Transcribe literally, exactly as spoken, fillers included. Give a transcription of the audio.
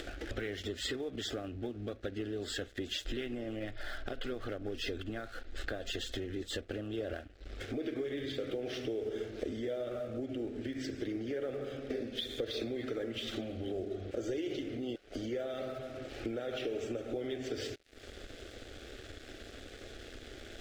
Прежде всего, Беслан Будба поделился впечатлениями о трех рабочих днях в качестве вице-премьера. Мы договорились о том, что я буду вице-премьером по всему экономическому блоку. За эти дни я начал знакомиться с